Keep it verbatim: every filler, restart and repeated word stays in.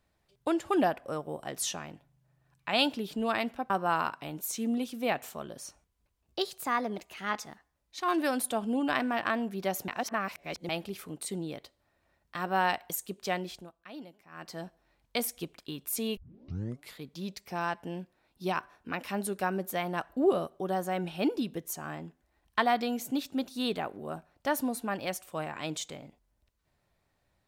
Und hundert Euro als Schein. Eigentlich nur ein Papier, aber ein ziemlich wertvolles. Ich zahle mit Karte. Schauen wir uns doch nun einmal an, wie das Nachrechnen eigentlich funktioniert. Aber es gibt ja nicht nur eine Karte. Es gibt E C, Kreditkarten. Ja, man kann sogar mit seiner Uhr oder seinem Handy bezahlen. Allerdings nicht mit jeder Uhr. Das muss man erst vorher einstellen.